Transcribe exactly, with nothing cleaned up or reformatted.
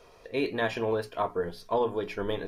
eight nationalist operas, all of which remain